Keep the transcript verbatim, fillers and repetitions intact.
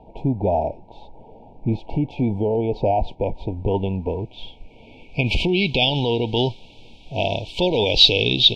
two guides. These teach you various aspects of building boats, and free downloadable uh, photo essays